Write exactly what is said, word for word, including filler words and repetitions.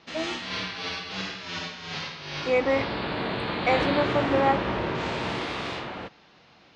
Tiene, es una enfermedad